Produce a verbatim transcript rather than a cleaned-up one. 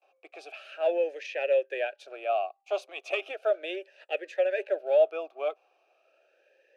because of how overshadowed they actually are. Trust me, take it from me, I've been trying to make a raw build work